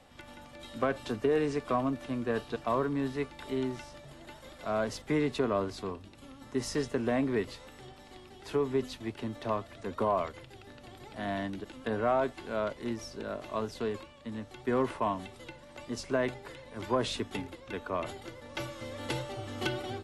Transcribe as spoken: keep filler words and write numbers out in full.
But there is a common thing that our music is uh, spiritual also. This is the language through which we can talk to the God. And a rag uh, is uh, also a, in a pure form. It's like worshipping the God.